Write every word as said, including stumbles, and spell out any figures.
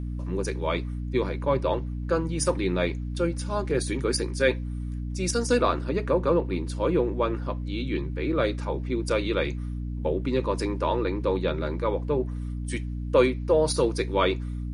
五個席位，呢個係該黨近二十年嚟最差嘅選舉成績。自新西蘭喺一九九六年採用混合議員比例投票制以嚟，冇邊一個政黨領導人能夠獲到絕對多數席位。